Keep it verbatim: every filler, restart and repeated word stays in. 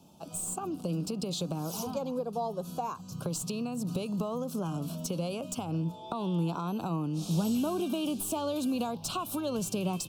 That's something to dish about. We're getting rid of all the fat. Christina's Big Bowl of Love, today at ten, only on OWN. When motivated sellers meet our tough real estate experts,